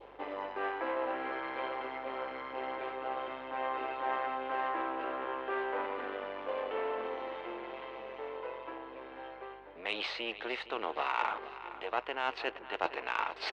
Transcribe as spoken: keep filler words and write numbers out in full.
Maisie Cliftonová, devatenáct set devatenáct.